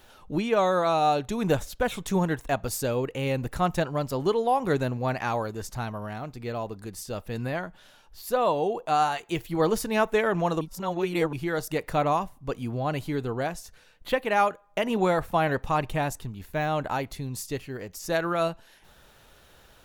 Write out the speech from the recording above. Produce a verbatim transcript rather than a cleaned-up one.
We are uh, doing the special two hundredth episode, and the content runs a little longer than one hour this time around to get all the good stuff in there. So, uh, if you are listening out there and one of the no way to hear us get cut off, but you want to hear the rest, check it out anywhere finer podcasts can be found, iTunes, Stitcher, et cetera.